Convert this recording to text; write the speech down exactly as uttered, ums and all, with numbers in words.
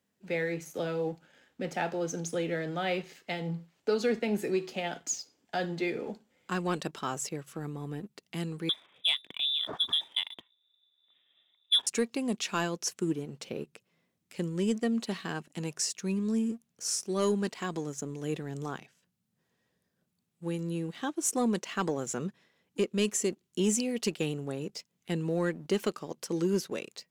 very slow metabolisms later in life. And those are things that we can't undo. I want to pause here for a moment and read. Restricting a child's food intake can lead them to have an extremely slow metabolism later in life. When you have a slow metabolism, it makes it easier to gain weight and more difficult to lose weight.